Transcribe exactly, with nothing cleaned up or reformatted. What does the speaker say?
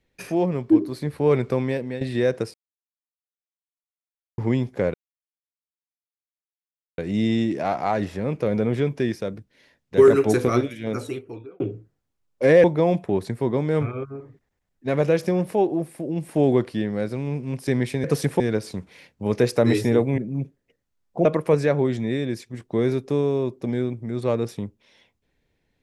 Forno, pô, tô sem forno, então minha, minha dieta assim, é ruim, cara. E a, a janta eu ainda não jantei, sabe? Daqui a Forno que você pouco fala talvez eu que tá jante. sem fogão? É fogão, pô, sem fogão mesmo. Ah, Na verdade tem um, fo- um fo- um fogo aqui, mas eu não, não sei mexer nele, tô sem fogo nele, assim. Vou testar sei, mexer nele sei. algum. um- Como dá pra fazer arroz nele, esse tipo de coisa, eu tô, tô meio, meio zoado assim.